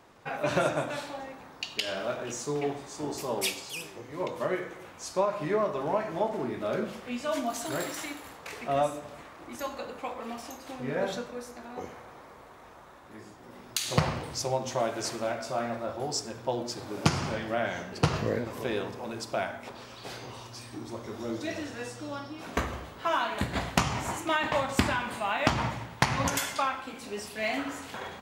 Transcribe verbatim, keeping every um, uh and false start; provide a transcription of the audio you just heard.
Yeah, that is sore, sore souls. You are very, Sparky, you are the right model, you know. He's all muscle, right. You see, because um, he's all got the proper muscle tone yeah. we're supposed to have. Someone, someone tried this without tying on their horse and it bolted with it going round right. the field on its back. It was like a road. Where does this go on here? Hi, this is my horse Samfire. I'm going with Sparky to his friends.